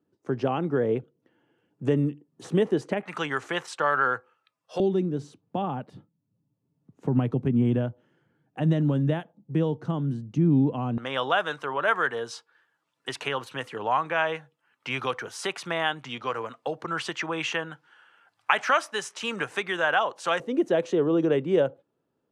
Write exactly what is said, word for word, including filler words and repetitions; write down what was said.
for Jon Gray, then Smith is technically your fifth starter holding the spot for Michael Pineda. And then when that bill comes due on May eleventh or whatever it is, is Caleb Smith your long guy? Do you go to a six-man? Do you go to an opener situation? I trust this team to figure that out. So I think it's actually a really good idea